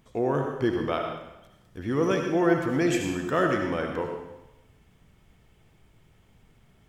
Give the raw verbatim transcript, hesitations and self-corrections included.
or paperback. If you would like more information regarding my book,